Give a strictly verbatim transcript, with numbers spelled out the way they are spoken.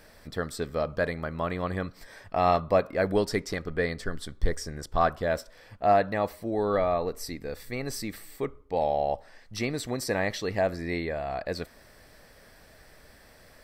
in terms of uh, betting my money on him. Uh, but I will take Tampa Bay in terms of picks in this podcast. Uh, now for, uh, let's see, the fantasy football, Jameis Winston I actually have as a, uh, as a